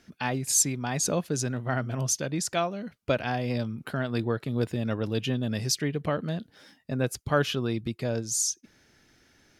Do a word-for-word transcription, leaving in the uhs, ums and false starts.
I see myself as an environmental studies scholar, but I am currently working within a religion and a history department. And that's partially because